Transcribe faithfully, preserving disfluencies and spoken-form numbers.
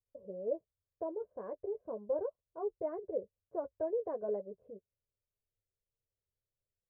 ହେ, ତମ ସାର୍ଟରେ ସମ୍ବର ଆଉ ପ୍ୟାଣ୍ଟରେ ଚଟଣି ଦାଗ ଲାଗିଛି।